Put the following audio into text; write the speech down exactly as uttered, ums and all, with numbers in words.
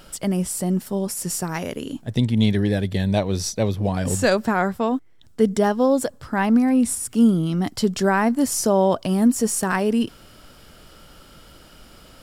in a sinful society. I think you need to read that again. That was that was wild. So powerful. The devil's primary scheme to drive the soul and society